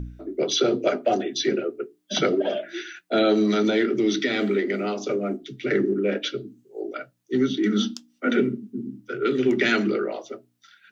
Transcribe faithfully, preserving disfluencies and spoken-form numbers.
I got served by bunnies, you know, but so what? Um, and they, there was gambling, and Arthur liked to play roulette and all that. He was he was quite a, a little gambler, Arthur.